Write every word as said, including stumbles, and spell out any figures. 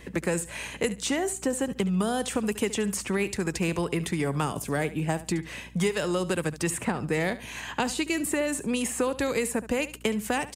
because it just doesn't emerge from the kitchen straight to the table into your mouth, right? You have to give it a little bit of a discount there. Ashikin says, mi soto is a pick. In fact,